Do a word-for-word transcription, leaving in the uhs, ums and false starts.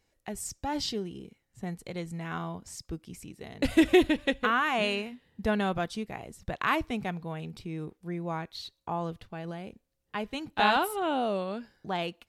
especially since it is now spooky season. I don't know about you guys, but I think I'm going to rewatch all of Twilight. I think that's oh. like